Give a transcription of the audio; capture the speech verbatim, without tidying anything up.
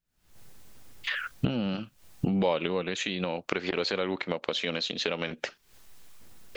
Mm, vale, vale, sí, no, prefiero hacer algo que me apasione, sinceramente.